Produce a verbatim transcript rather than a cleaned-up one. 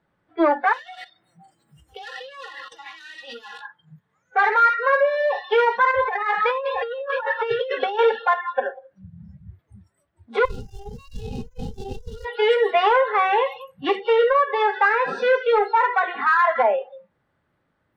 के ऊपर क्या किया? चढ़ा दिया। परमात्मा जी के ऊपर भी चढ़ाते हैं तीन पत्ते की बेल पत्र। जो तीन देव हैं, ये तीनों देवताएं शिव के ऊपर बलिहार गए।